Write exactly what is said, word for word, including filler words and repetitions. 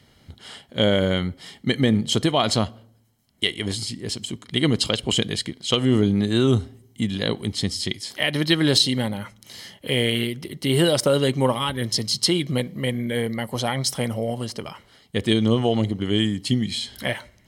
Øh, men, men så det var altså, ja, jeg vil sige, altså, hvis du ligger med tres procent Eskild, så er vi vel nede i lav intensitet. Ja, det, det vil jeg sige, man er. Øh, det, det hedder stadigvæk moderat intensitet, men, men øh, man kunne sagtens træne hårdere, hvis det var. Ja, det er jo noget, hvor man kan blive ved i timevis. Ja.